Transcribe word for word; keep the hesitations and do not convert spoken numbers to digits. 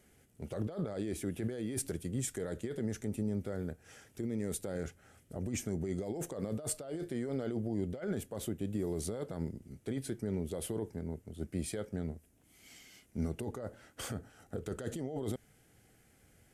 Ну, тогда да, если у тебя есть стратегическая ракета межконтинентальная, ты на нее ставишь обычную боеголовку, она доставит ее на любую дальность, по сути дела, за там, тридцать минут, за сорок минут, за пятьдесят минут. Но только это каким образом?